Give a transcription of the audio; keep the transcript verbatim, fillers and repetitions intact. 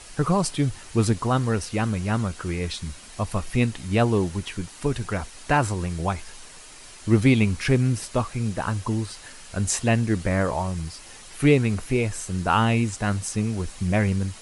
Her costume was a glamorous Yama-Yama creation of a faint yellow which would photograph dazzling white, revealing trim stockinged ankles and slender bare arms, framing face and eyes dancing with merriment